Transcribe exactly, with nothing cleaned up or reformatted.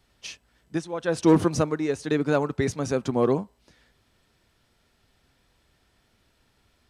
This watch I stole from somebody yesterday because I want to pace myself tomorrow.